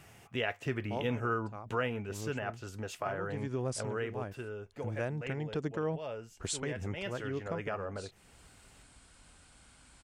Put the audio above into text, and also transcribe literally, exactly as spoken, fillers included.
the activity All in her brain, the synapses misfiring, give you the lesson and we're able life. to go and ahead then and turning to the girl, was, persuade so him to let you accompany us.